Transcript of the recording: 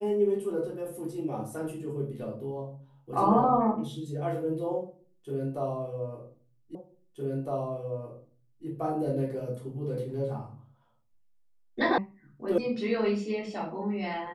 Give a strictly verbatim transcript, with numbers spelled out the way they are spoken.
因为住在这边附近嘛，山区就会比较多。我基本上开哦十几二十分钟就能到，就能到一般的那个徒步的停车场。我已经只有一些小公园。